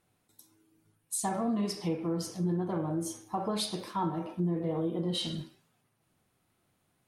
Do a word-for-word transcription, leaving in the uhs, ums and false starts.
Several newspapers in the Netherlands publish the comic in their daily edition.